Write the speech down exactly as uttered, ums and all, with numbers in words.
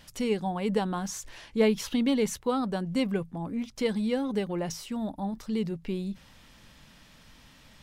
Téhéran et Damas et a exprimé l'espoir d'un développement ultérieur des relations entre les deux pays.